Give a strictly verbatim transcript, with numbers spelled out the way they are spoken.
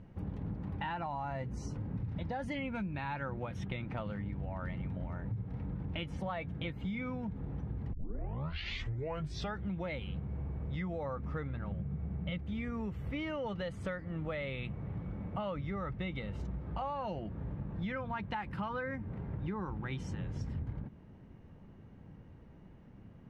at odds. It doesn't even matter what skin color you are anymore. It's like, if you one certain way, you are a criminal. If you feel this certain way, oh, you're a bigot. Oh, you don't like that color? You're a racist.